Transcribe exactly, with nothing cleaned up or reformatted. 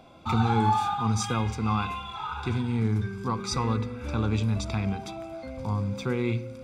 A move on Estelle tonight, giving you rock solid television entertainment on three,